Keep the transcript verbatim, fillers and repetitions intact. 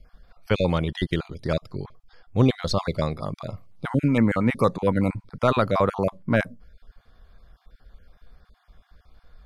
Feloman ja digilevyt jatkuu. Mun nimi on Sami Kankaanpää. Ja mun nimi on Niko Tuominen. Ja tällä kaudella me